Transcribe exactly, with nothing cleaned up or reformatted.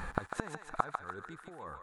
I think I've heard it before.